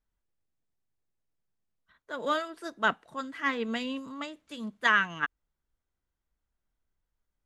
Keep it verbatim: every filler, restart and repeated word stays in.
แต่ว่ารู้สึกแบบคนไทยไม่ไม่จริงจังอ่ะ